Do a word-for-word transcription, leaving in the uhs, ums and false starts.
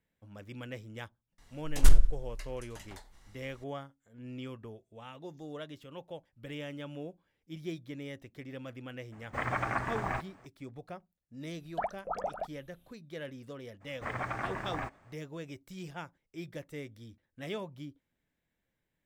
mathimane hinya mone no kuhota uri ungi ndegwa ni undu wa guthura giconoko mbere ya nyamu iria ingi ni yetikirire mathimane hinya haugi ikiumbuka negioka ikienda kuingira ritho ria ndegwa hau hau ndegwa igitiha ingatengi na yongi